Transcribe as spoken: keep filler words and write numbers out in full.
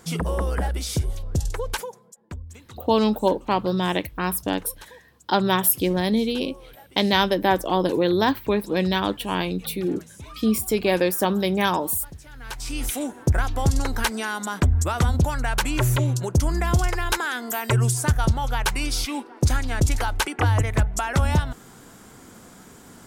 quote-unquote problematic aspects of masculinity. And now that that's all that we're left with, we're now trying to piece together something else. Chifu rapo nunca nyama baba mkonda bifu mutunda wena manga ni Lusaka Mogadishu chanya tika pipa leta balo ya